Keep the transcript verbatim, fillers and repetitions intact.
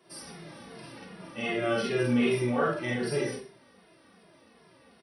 And uh, she does amazing work, and her taste.